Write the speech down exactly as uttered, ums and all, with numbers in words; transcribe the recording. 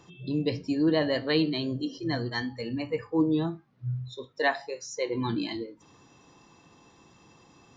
investidura de reina indígena durante el mes de junio, sus trajes ceremoniales.